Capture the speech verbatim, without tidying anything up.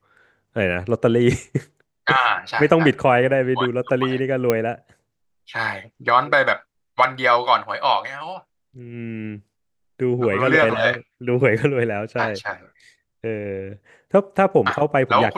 อะไรนะลอตเตอรี่ อ่าใช่ ไม่ต้องใช่บิตคอยก็ได้ไปดูลอตเตอรี่นี่ก็รวยละใช่ย้อนไปแบบวันเดียวก่อนหวยออกเนี่ยโอ้อืมดูหวยก็รู้รวยแล้วเรื่องเลยดูหวยก็รวยแล้วใช่ใช่ใช่เออถ้าถ้าผมอ่ะเข้าไปผมอยากแล้วคุ